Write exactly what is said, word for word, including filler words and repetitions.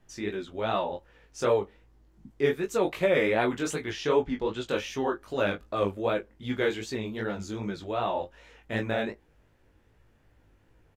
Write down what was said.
see it as well. So if it's okay, I would just like to show people just a short clip of what you guys are seeing here on Zoom as well. And then